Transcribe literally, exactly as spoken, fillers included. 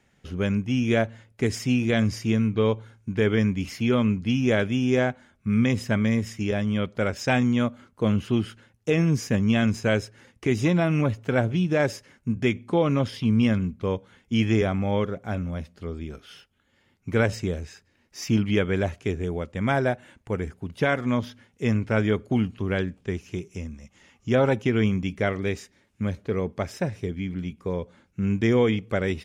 los bendiga, que sigan siendo de bendición día a día, mes a mes y año tras año, con sus enseñanzas que llenan nuestras vidas de conocimiento y de amor a nuestro Dios. Gracias, Silvia Velázquez de Guatemala, por escucharnos en Radio Cultural T G N. Y ahora quiero indicarles nuestro pasaje bíblico de hoy para